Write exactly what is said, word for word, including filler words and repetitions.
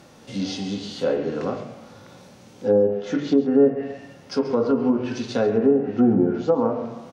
girişimcilik hikayeleri var. Ee, Türkiye'de de çok fazla bu tür hikayeleri duymuyoruz ama